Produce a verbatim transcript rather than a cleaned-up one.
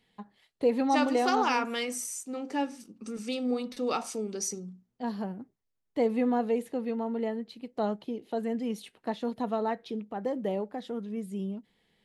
Teve uma Já ouvi mulher uma falar, vez. mas nunca vi muito a fundo, assim. Aham. Teve uma vez que eu vi uma mulher no TikTok fazendo isso. Tipo, o cachorro tava latindo pra dedé, o cachorro do vizinho.